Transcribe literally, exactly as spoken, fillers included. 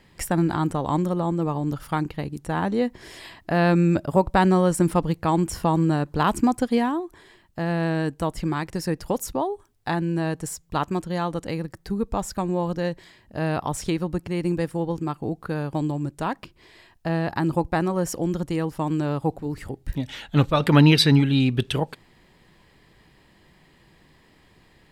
en een aantal andere landen, waaronder Frankrijk, Italië. Um, Rockpanel is een fabrikant van uh, plaatmateriaal uh, dat gemaakt is uit rotswol. En uh, het is plaatmateriaal dat eigenlijk toegepast kan worden uh, als gevelbekleding bijvoorbeeld, maar ook uh, rondom het dak. Uh, en Rockpanel is onderdeel van de Rockwool Groep. Ja. En op welke manier zijn jullie betrokken?